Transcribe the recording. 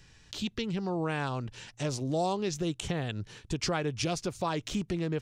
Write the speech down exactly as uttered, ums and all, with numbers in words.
keeping him around as long as they can to try to justify keeping him if